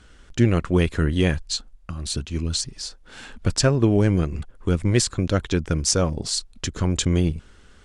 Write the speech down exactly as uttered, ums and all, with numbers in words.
"Do not wake her yet," answered Ulysses, "but tell the women who have misconducted themselves to come to me."